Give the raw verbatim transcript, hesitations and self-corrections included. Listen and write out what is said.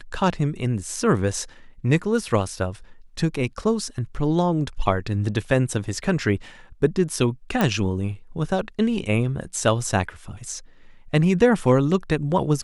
caught him in the service, Nicholas Rostov took a close and prolonged part in the defense of his country, but did so casually, without any aim at self-sacrifice, and he therefore looked at what was